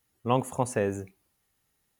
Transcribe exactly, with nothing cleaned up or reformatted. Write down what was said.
Langue française.